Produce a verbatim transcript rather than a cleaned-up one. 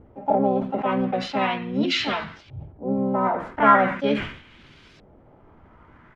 В котором есть такая небольшая ниша, но справа здесь